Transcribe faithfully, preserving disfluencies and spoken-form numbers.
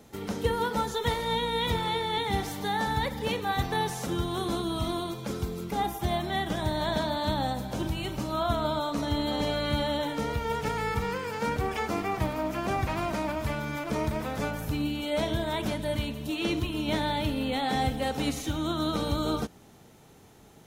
Κι όμως μες στα κύματα σου κάθε μέρα πνιγόμαι. Θύελα και τρικύμια η αγάπη σου.